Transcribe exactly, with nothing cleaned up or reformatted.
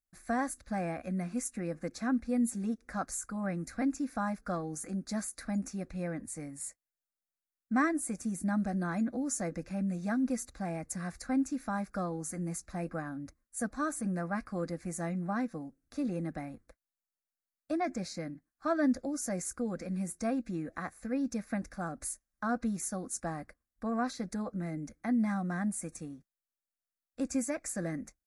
First player in the history of the Champions League Cup scoring twenty-five goals in just twenty appearances. Man City's number nine also became the youngest player to have twenty-five goals in this playground, surpassing the record of his own rival, Kylian Mbappe. In addition, Haaland also scored in his debut at three different clubs, R B Salzburg, Borussia Dortmund and now Man City. It is excellent,